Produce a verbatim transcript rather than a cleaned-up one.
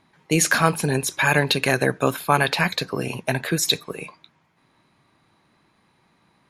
These consonants pattern together both phonotactically and acoustically.